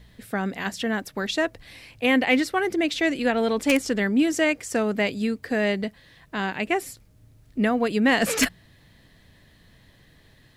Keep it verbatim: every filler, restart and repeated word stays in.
from Astronauts Worship. And I just wanted to make sure that you got a little taste of their music so that you could, uh, I guess, know what you missed.